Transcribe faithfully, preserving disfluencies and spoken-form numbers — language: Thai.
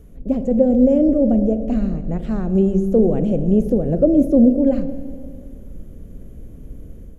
อยากจะเดินเล่นดูบรรยากาศนะคะมีสวนเห็นมีสวนแล้วก็มีซุ้มกุหลาบ